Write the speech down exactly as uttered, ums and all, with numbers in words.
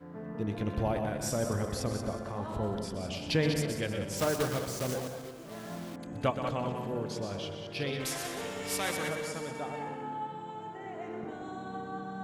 then you can apply at cyberhubsummit.com forward slash James. Again, that's cyberhubsummit.com forward slash James. cyberhubsummit dot com